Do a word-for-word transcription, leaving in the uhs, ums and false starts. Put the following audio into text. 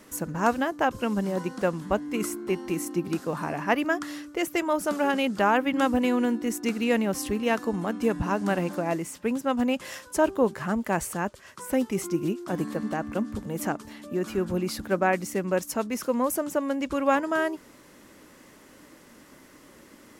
सम्भावना तापक्रम भने अधिकतम बत्तीस तेत्तीस डिग्रीको हाराहारीमा। त्यस्तै मौसम रहने डार्विनमा भने उन्तिस डिग्री अनि अस्ट्रेलियाको मध्य भागमा रहेको एलिस स्प्रिङ्समा भने चर्को घामका साथ सैंतिस डिग्री अधिकतम तापक्रम पुग्नेछ। यो थियो भोलि शुक्रबार डिसेम्बर छब्बीसको मौसम सम्बन्धी पूर्वानुमान।